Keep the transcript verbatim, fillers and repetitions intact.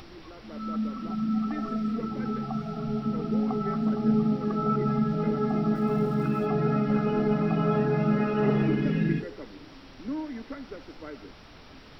Blah, blah, blah, blah. This is your budget. The whole year budget. No, you can't justify this.